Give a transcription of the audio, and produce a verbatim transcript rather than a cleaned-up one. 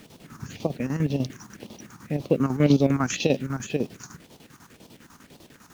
Fucking engine. Can't put no rims on my shit and my shit.